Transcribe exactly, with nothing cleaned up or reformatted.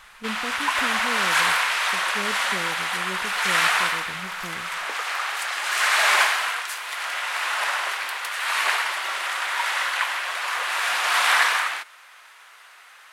The inspector's turned her over, his blade showed as a look of joy settled in his face.